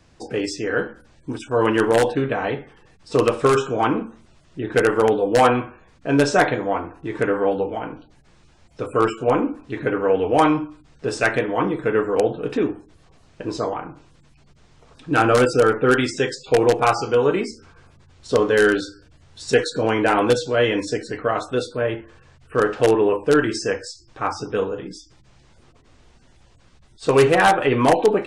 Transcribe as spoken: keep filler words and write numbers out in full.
space here, which for when you roll two die. So the first one, you could have rolled a one, and the second one, you could have rolled a one. The first one, you could have rolled a one, the second one, you could have rolled a two, and so on. Now notice there are thirty-six total possibilities. So there's six going down this way and six across this way for a total of thirty-six possibilities. So we have a multiplication